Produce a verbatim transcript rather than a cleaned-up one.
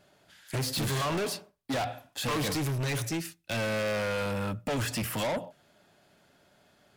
Heeft het je veranderd? Ja, zeker. Positief of negatief? Uh, positief vooral.